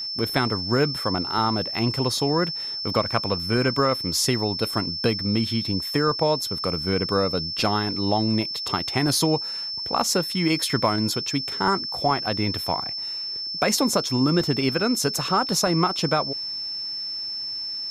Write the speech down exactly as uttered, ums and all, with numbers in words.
We've found a rib from an armoured ankylosaurid. We've got a couple of vertebrae from several different big meat-eating theropods. We've got a vertebra of a giant long-necked titanosaur, plus a few extra bones which we can't quite identify. Based on such limited evidence, it's hard to say much about what